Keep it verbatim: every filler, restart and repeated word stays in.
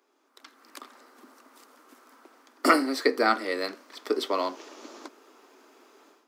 Let's get down here then. Let's put this one on.